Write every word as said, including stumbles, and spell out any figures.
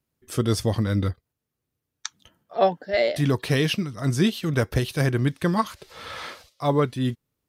für das Wochenende. Okay. Die Location an sich und der Pächter hätte mitgemacht, aber die